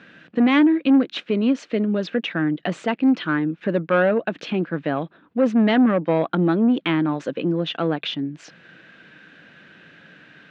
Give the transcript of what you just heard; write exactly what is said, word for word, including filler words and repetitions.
The manner in which Phineas Finn was returned a second time for the borough of Tankerville was memorable among the annals of English elections.